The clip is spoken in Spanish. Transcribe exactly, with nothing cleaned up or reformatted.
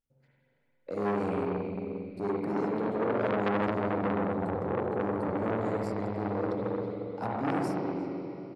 eh, que pidiendo cobran y mandan a los, los, los camiones, esto y lo otro, a pies.